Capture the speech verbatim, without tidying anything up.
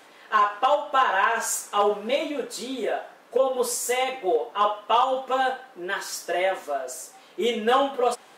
Apalparás ao meio-dia, como cego apalpa nas trevas, e não prosperarás.